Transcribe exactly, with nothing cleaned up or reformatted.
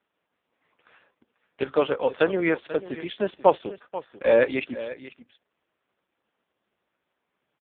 Tylko że ocenił je w specyficzny sposób. E, jeśli